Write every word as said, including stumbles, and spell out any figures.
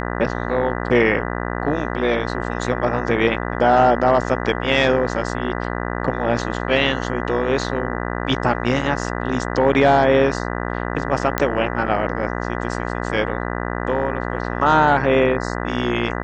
Es un juego que cumple su función bastante bien. Da, da bastante miedo, es así como de suspenso y todo eso. Y también as- la historia es, es bastante buena, la verdad, si te soy sincero. Todos los personajes y